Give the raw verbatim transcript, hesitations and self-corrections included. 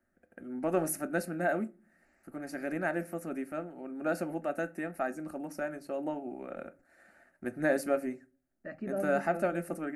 المبادرة ما استفدناش منها قوي، فكنا شغالين عليه الفترة دي فاهم، والمناقشة المفروض بعد تلات أيام، فعايزين نخلصه يعني إن شاء الله ونتناقش بقى فيه. اكيد اه أنت حابب بالنسبه تعمل إيه الفترة